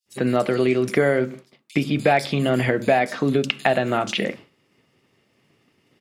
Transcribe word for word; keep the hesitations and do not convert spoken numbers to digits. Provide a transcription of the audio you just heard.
Another little girl, piggybacking on her back, look at an object.